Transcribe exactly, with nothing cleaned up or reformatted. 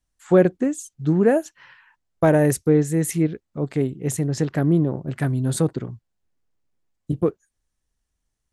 fuertes, duras, para después decir, ok, ese no es el camino, el camino es otro. Y po-